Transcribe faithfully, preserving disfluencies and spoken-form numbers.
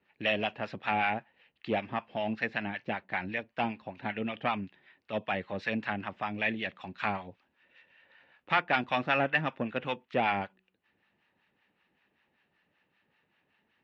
และรัฐสภาเกียมรับรองชัยชนะจากการเลือกตั้งของท่านโดนัลด์ทรัมป์ต่อไปขอเชิญท่านรับฟังรายละเอียดของข่าวภาคกลางของสหรัฐได้รับผลกระทบจาก